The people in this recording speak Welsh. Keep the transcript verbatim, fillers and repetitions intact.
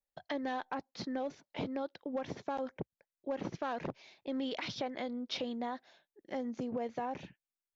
Yna adnodd hynod werthfawr i mi allan yn Tsieina yn ddiweddar.